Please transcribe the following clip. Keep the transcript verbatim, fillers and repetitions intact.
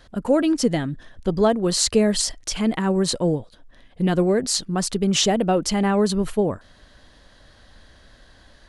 According to them, the blood was scarce ten hours old. In other words, must have been shed about ten hours before.